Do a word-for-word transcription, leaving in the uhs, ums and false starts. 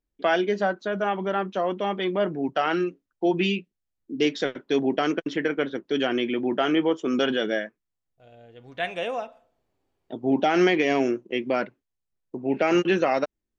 नेपाल के साथ साथ आप अगर आप चाहो तो आप एक बार भूटान को भी देख सकते हो, भूटान कंसिडर कर सकते हो जाने के लिए। भूटान भी बहुत सुंदर जगह है। अच्छा, भूटान गए हो आप? भूटान में गया हूँ एक बार। तो भूटान मुझे ज्यादा